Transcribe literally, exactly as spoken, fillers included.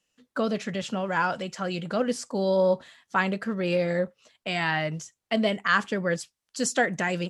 go the traditional route. They tell you to go to school, find a career, and and then afterwards just start diving